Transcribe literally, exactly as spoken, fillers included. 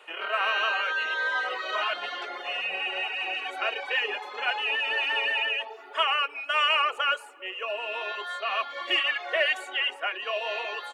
Она засмеется, и песней зальется.